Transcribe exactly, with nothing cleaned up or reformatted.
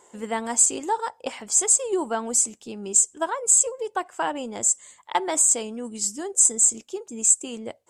Bda asileɣ, iḥbes-as i Yuba uselkim-is, dɣa nessiwel i Takfarinas, amasay n ugezdu n tsenselkimt di stil.